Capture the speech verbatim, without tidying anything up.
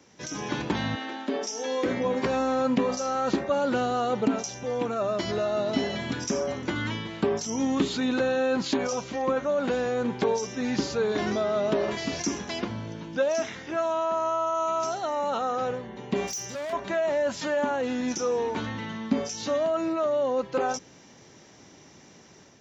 Voy guardando las palabras por hablar. Tu silencio, fuego lento, dice más. Dejar lo que se ha ido, solo otra